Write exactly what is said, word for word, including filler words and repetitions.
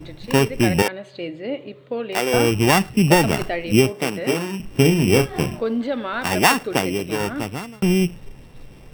இது கரெக்டான ஸ்டேஜ். இப்போ தழி போட்டுட்டு கொஞ்சமா தூள் சேர்த்துக்கலாம்.